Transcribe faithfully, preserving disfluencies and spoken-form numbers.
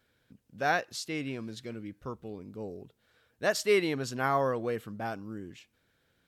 That stadium is going to be purple and gold. That stadium is an hour away from Baton Rouge.